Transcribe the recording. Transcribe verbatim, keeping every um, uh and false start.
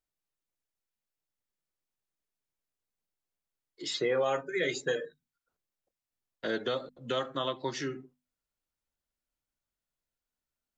Şey vardır ya işte e, dö- dört nala koşu